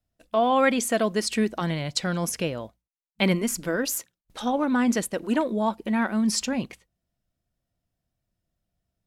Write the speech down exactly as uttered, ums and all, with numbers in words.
already settled this truth on an eternal scale. And in this verse, Paul reminds us that we don't walk in our own strength.